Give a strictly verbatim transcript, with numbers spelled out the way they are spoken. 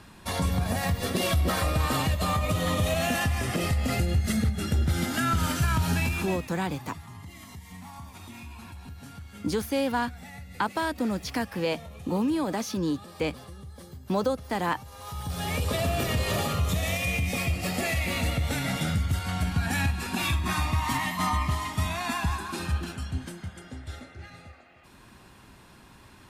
服を取られた。女性はアパートの近くへゴミを出しに行って戻ったら